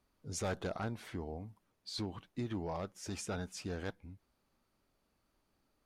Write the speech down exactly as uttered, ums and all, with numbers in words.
Seit der Einführung sucht Eduard sich seine Zigaretten.